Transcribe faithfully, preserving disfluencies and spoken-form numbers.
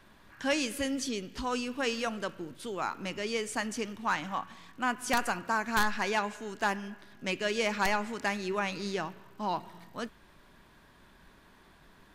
可以申请托育费用的补助啊，每个月三千块哈。那家长大概还要负担每个月还要负担一万一哦哦。我